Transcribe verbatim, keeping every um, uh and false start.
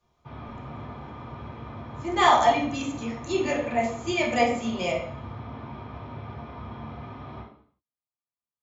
Финал Олимпийских игр Россия Бразилия.